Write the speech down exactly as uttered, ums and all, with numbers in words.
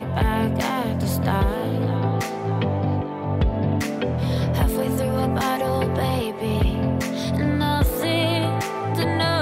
Back at the start, halfway through a bottle, baby.